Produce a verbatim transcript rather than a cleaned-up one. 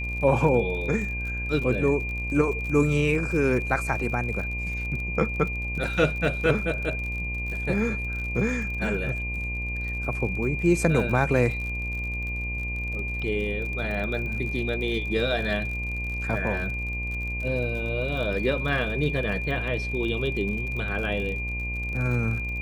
โอ้โหรู้รู้รู้งี้ก็คือรักษาที่บ้านดีกว่านั่นแหละครับผมอุ้ยพี่สนุกมากเลยโอเคแหมมันจริงๆมันมีเยอะนะครับผมเออเยอะมากอันนี้ขนาดแค่ไฮสคูลยังไม่ถึงมหาลัยเลยเออ